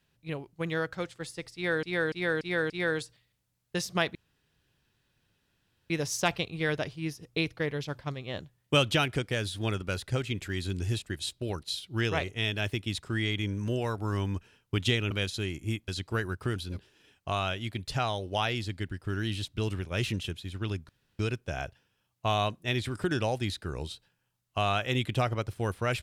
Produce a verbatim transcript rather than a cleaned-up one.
you know, when you're a coach for six years, years, years, years, years, this might be be the second year that he's eighth graders are coming in. Well, John Cook has one of the best coaching trees in the history of sports, really. Right. And I think he's creating more room with Jalen. Obviously, he is a great recruiter. And uh, you can tell why he's a good recruiter. He's just building relationships. He's really good at that. Uh, and he's recruited all these girls. Uh, and you can talk about the four freshmen.